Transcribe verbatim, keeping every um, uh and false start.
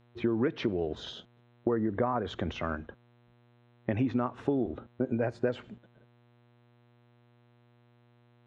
your rituals where your God is concerned. And He's not fooled. That's, that's